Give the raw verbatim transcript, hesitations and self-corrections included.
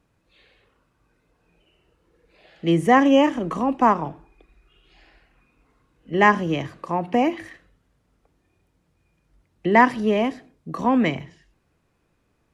Les arrière-grands-parents. L'arrière-grand-père. L'arrière-grand-mère.